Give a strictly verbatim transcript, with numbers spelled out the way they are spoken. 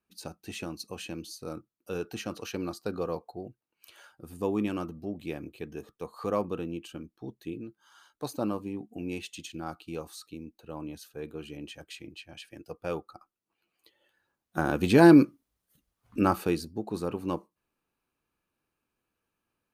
lipca tysiąc osiemnastego roku w Wołyniu nad Bugiem, kiedy to chrobry niczym Putin postanowił umieścić na kijowskim tronie swojego zięcia, księcia Świętopełka. Widziałem na Facebooku zarówno